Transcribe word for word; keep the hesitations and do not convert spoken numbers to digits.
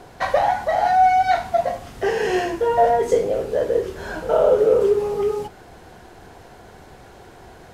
Senyum,